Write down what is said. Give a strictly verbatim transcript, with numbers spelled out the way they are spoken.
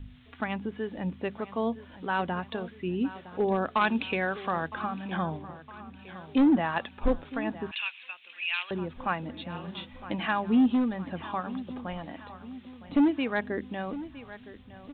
Francis's encyclical Laudato Si, or On Care for Our Common Home. In that, Pope Francis talks about the reality of climate change and how we humans have harmed the planet. Timothy Record notes,